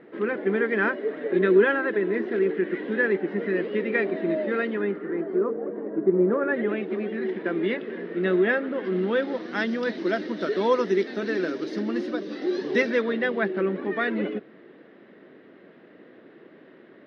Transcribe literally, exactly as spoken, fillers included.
Primero que nada, inaugurar la dependencia de infraestructura de eficiencia energética que se inició el año veinte veintidós y terminó el año veinte veintitrés, y también inaugurando un nuevo año escolar junto a todos los directores de la educación municipal, desde Huinagua hasta Loncopan.